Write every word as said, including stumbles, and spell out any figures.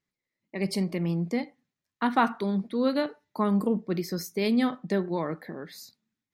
Recentemente ha fatto un tour col gruppo di sostegno The Workers.